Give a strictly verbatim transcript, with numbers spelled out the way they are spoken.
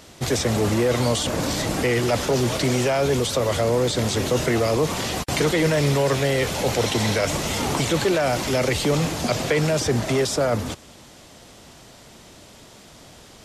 En gobiernos, eh, la productividad de los trabajadores en el sector privado, creo que hay una enorme oportunidad. Y creo que la, la región apenas empieza